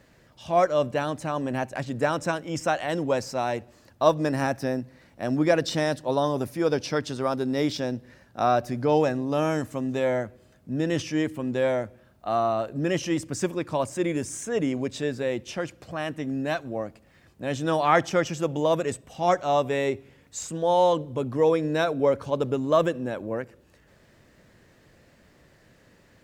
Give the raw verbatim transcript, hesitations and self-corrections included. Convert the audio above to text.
heart of downtown Manhattan, actually downtown East Side and West Side of Manhattan. And we got a chance, along with a few other churches around the nation, uh, to go and learn from their ministry, from their uh, ministry specifically called City to City, which is a church planting network. And as you know, our church, Church of the Beloved, is part of a small but growing network called the Beloved Network.